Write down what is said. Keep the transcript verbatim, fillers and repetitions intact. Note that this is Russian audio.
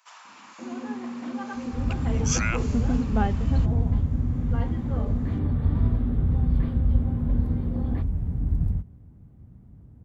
Уже.